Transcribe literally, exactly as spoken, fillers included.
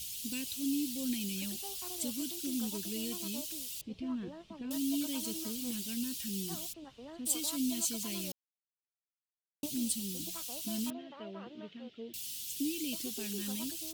बाथ'नि बरनायनायाव जोबोद गोहोम गोग्लैयो दि बिथाङा गावनि रायजोखौ नागारना थाङो, सासे सन्यासि जायो, उनसङो, मानोना दाउआ बिथांखौ स्नि लैथो बारनानै